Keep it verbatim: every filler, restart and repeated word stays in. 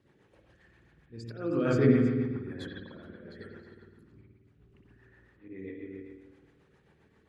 El Estado lo hace en efectividad sobre la Federación. Eh,